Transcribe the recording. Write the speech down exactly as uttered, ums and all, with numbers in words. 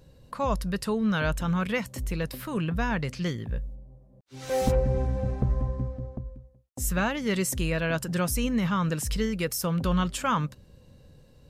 Kat betonar att han har rätt till ett fullvärdigt liv. Sverige riskerar att dras in i handelskriget som Donald Trump